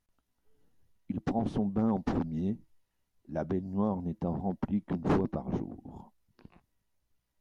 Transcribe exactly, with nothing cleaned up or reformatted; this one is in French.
Il prend son bain en premier, la baignoire n'étant remplie qu'une fois par jour.